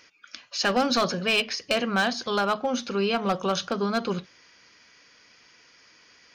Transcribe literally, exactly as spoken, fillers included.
Segons els grecs, Hermes la va construir amb la closca d'una tortuga.